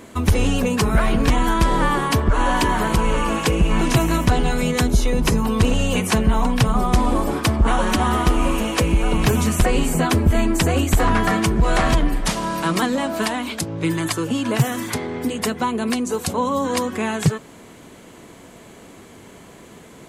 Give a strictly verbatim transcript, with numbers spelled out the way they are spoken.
I'm feeling right now. Who just gonna find a without you? To me, it's a no-no, no-no. Don't you say something, say something, what? I'm a lover, been a so healer. Need to bang a means of focus.